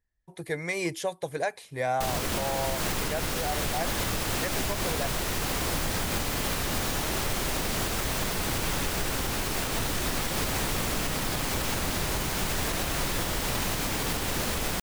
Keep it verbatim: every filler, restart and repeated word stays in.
حط كمية شطة في الأكل يا الله، بجد أنا مش عارف آكل شطة بالأكل.